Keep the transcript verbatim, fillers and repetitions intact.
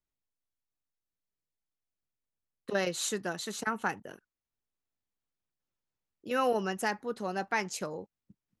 对，是的，是相反的。因为我们在不同的半球。